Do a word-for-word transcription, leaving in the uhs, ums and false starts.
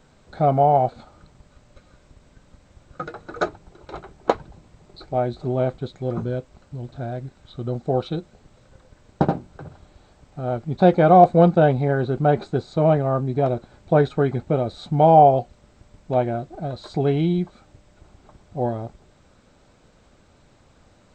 come off. Slides to the left just a little bit, a little tag, so don't force it. Uh, if you take that off, one thing here is it makes this sewing arm, you got a place where you can put a small, like a, a sleeve or a